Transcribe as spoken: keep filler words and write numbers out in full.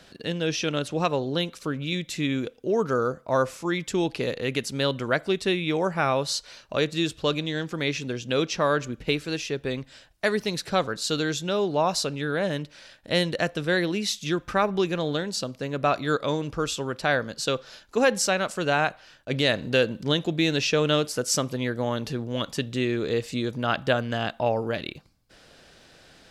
In those show notes, we'll have a link for you to order our free toolkit. It gets mailed directly to your house. All you have to do is plug in your information. There's no charge. We pay for the shipping. Everything's covered, so there's no loss on your end, and at the very least, you're probably going to learn something about your own personal retirement. So go ahead and sign up for that. Again, the link will be in the show notes. That's something you're going to want to do if you have not done that already.